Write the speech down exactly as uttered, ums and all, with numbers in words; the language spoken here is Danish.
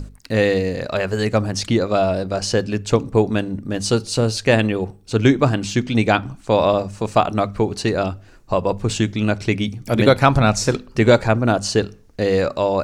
Øh, og jeg ved ikke, om hans gear var, var sat lidt tungt på, men, men så, så skal han jo, så løber han cyklen i gang for at få fart nok på til at hoppe op på cyklen og klikke i. Og det men, gør Campenaerts selv? Det gør Campenaerts selv, øh, og